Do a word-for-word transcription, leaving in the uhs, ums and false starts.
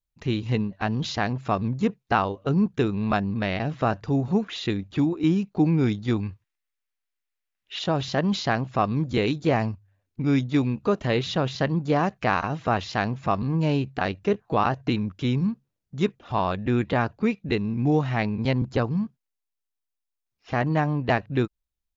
thì hình ảnh sản phẩm giúp tạo ấn tượng mạnh mẽ và thu hút sự chú ý của người dùng. So sánh sản phẩm dễ dàng, người dùng có thể so sánh giá cả và sản phẩm ngay tại kết quả tìm kiếm, giúp họ đưa ra quyết định mua hàng nhanh chóng. Khả năng đạt được